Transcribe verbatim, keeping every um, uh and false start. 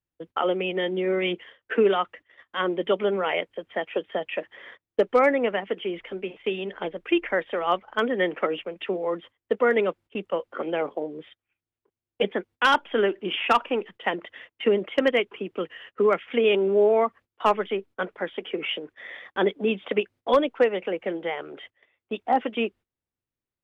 Ballymena, Newry, Coolock, and the Dublin riots, et cetera, et cetera. The burning of effigies can be seen as a precursor of and an encouragement towards the burning of people and their homes. It's an absolutely shocking attempt to intimidate people who are fleeing war, poverty and persecution, and it needs to be unequivocally condemned. The effigy